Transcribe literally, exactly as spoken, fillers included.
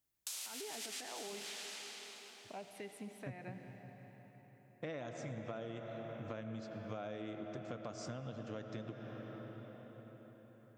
Aliás, até hoje, pra ser sincera. É, assim, vai, vai, vai, o tempo vai passando, a gente vai tendo